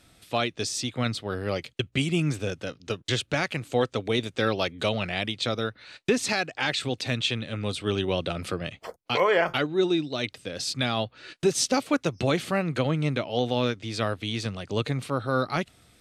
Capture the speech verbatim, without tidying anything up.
fight, the sequence where like the beatings, the, the the just back and forth, the way that they're like going at each other. This had actual tension and was really well done for me. I, oh yeah, I really liked this. Now the stuff with the boyfriend going into all of all these R Vs and like looking for her, I